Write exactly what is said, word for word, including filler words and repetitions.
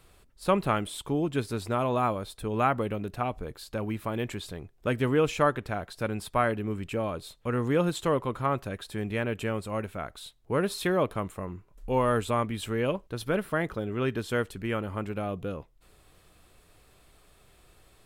Sometimes school just does not allow us to elaborate on the topics that we find interesting, like the real shark attacks that inspired the movie Jaws, or the real historical context to Indiana Jones artifacts. Where does cereal come from? Or are zombies real? Does Ben Franklin really deserve to be on a one hundred dollar bill?